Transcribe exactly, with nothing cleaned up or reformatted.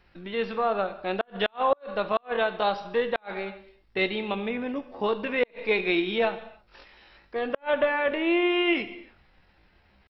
ਵੀ ਸੁਭਾਅ ਦਾ। ਕਹਿੰਦਾ ਜਾ ਓਏ ਦਫਾ ਹੋ ਜਾ, ਦੱਸ ਦੇ ਜਾ ਕੇ, ਤੇਰੀ ਮੰਮੀ ਮੈਨੂੰ ਖੁਦ ਵੇਖ ਕੇ ਗਈ ਆ। ਕਹਿੰਦਾ ਡੈਡੀ